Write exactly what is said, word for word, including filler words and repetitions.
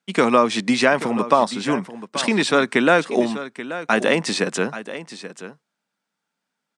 microhorloges die zijn voor een bepaald seizoen. Misschien is het wel een keer leuk om uiteen te zetten